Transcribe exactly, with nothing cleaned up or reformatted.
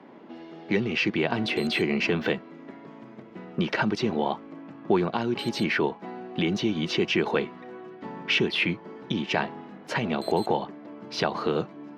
人脸识别安全确认身份。你看不见我，我用 I O T 技术连接一切智慧。社区、驿站、菜鸟果果、小何、